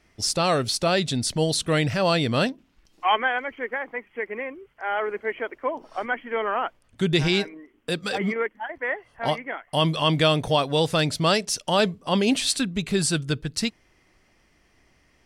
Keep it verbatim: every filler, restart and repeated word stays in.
Star of stage and small screen, how are you, mate? Oh, man, I'm actually okay. Thanks for checking in. I uh, really appreciate the call. I'm actually doing all right. Good to hear. Um, it, are you okay, Bear? How I, are you going? I'm I'm going quite well, thanks, mate. I, I'm interested because of the particular